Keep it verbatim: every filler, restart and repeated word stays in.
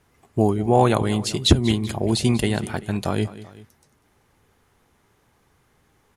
梅窩游泳池出面九千幾人排緊隊